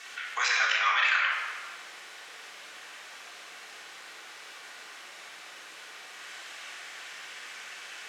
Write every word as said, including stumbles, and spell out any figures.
Pues en Latinoamérica no.